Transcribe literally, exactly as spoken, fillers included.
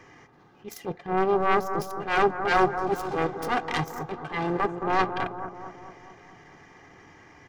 His return was described by his daughter as a kind of miracle.